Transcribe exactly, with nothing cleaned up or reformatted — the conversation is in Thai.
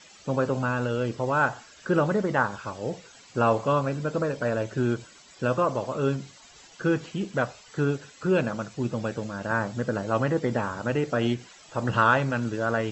ตรงไปตรงมาเลยเพราะว่าคือเราไม่ได้ไปด่าเขาเราก็ไม่ก็ไม่ได้ไปอะไรคือแล้วก็บอกว่าเออคือที่แบบคือเพื่อนอ่ะมันคุยตรงไปตรงมาได้ไม่เป็นไรเราไม่ได้ไปด่าไม่ได้ไปทำร้ายมันหรืออะไร